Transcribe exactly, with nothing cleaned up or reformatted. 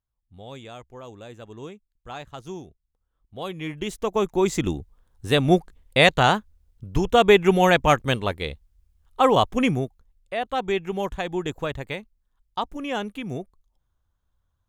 মই ইয়াৰ পৰা ওলাই যাবলৈ প্ৰায় সাজু। মই নিৰ্দিষ্টকৈ কৈছিলো যে মোক এটা দুটা বেডৰুমৰ এপাৰ্টমেণ্ট লাগে, আৰু আপুনি মোক এটা বেডৰুমৰ ঠাইবোৰ দেখুৱাই থাকে। আপুনি আনকি মোক